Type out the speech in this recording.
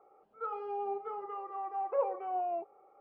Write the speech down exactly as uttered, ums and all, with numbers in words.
No, no, no, no, no, no, no.